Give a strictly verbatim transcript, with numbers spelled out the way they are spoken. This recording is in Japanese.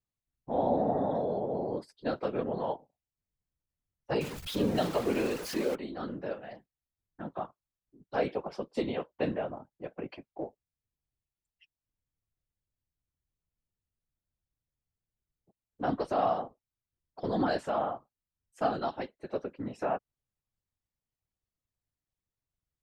ああ、好きな食べ物。最近なんかフルーツよりなんだよね。なんか、タイとかそっちに寄ってんだよな。やっぱり結構。なんかさ、この前さ、サウナ入ってた時にさ、